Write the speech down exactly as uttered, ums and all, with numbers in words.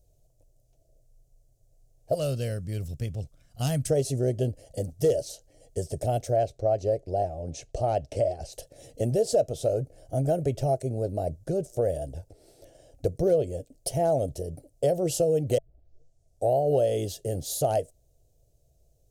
Hello there, beautiful people. I'm Tracy Rigdon, and this is the Contrast Project Lounge podcast. In this episode, I'm going to be talking with my good friend, the brilliant, talented, ever so engaged, always insightful